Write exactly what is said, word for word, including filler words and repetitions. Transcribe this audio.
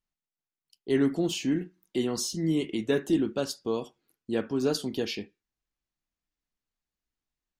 Et le consul, ayant signé et daté le passeport, y apposa son cachet.